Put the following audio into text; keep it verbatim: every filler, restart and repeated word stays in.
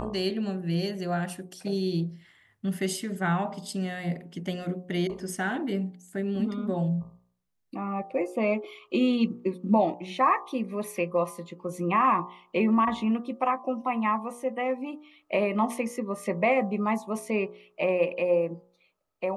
dele uma vez, eu acho que num festival que tinha, que tem Ouro Preto, sabe? Foi muito Uhum. bom. Ah, pois é. E, bom, já que você gosta de cozinhar, eu imagino que para acompanhar você deve, é, não sei se você bebe, mas você é, é,